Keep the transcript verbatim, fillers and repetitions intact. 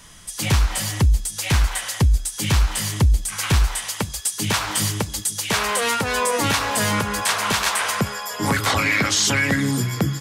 We clear sing.